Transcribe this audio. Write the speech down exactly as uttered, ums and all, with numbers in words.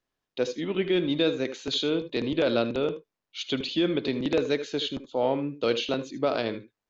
Das übrige Niedersächsische der Niederlande stimmt hier mit den niedersächsischen Formen Deutschlands überein.